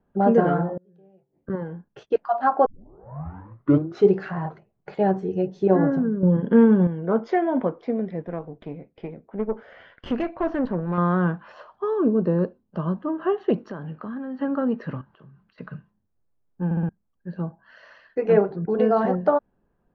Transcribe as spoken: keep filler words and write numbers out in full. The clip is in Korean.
근데 맞아. 나는, 응, 기껏 하고 며칠이 가야 돼. 그래야지 이게 귀여워져. 음, 음, 며칠만 버티면 되더라고, 기계, 기계. 그리고 기계 컷은 정말, 아, 이거 내, 나도 할 수 있지 않을까 하는 생각이 들어, 좀, 지금. 음, 그래서, 그게 나도 좀 우리가 슬슬, 했던